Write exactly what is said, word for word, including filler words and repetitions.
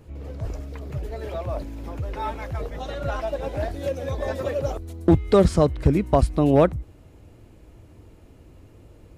उत्तर साउथखेली पाँच नং वार्ड